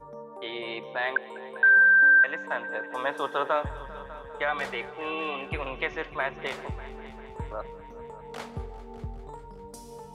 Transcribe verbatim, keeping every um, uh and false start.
कि बैंक खालिस्तान थे, तो मैं सोच रहा था क्या मैं देखूं उनके उनके सिर्फ मैच देखूं।